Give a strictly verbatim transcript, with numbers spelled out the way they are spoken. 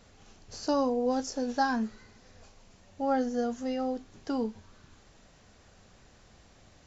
So what then? What will do?